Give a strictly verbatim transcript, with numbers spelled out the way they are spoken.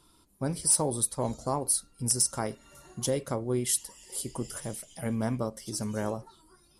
When he saw the storm clouds in the sky, Jacob wished he could have remembered his umbrella.